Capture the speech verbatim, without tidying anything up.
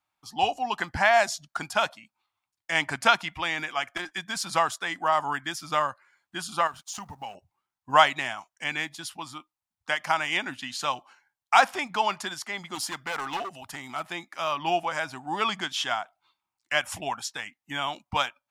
It's Louisville looking past Kentucky, and Kentucky playing it like this, this is our state rivalry. This is our this is our Super Bowl right now, and it just was a, that kind of energy. So I think going to this game, you're going to see a better Louisville team. I think uh, Louisville has a really good shot at Florida State, you know, but